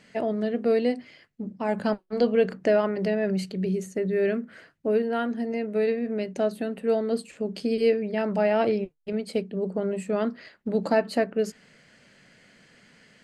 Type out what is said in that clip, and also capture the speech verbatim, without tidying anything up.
Ve onları böyle arkamda bırakıp devam edememiş gibi hissediyorum. O yüzden hani böyle bir meditasyon türü olması çok iyi. Yani bayağı ilgimi çekti bu konu şu an. Bu kalp çakrası